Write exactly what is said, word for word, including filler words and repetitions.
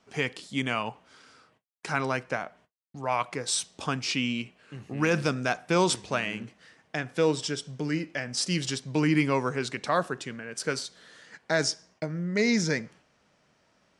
pick, you know, kind of like that raucous, punchy mm-hmm. rhythm that Phil's mm-hmm. playing, and Phil's just bleed, and Steve's just bleeding over his guitar for two minutes. Because as amazing